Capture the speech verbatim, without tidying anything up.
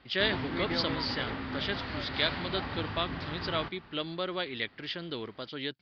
खंयच्याय हुकअप समस्यांक तशेंच हुस्क्याक मदत करपाक थंयच रावपी प्लंबर वा इलेक्ट्रिशियन दवरपाचो यत्न